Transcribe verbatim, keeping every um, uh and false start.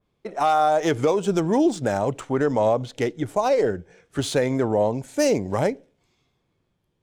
Uh, if those are the rules now, Twitter mobs get you fired for saying the wrong thing, right?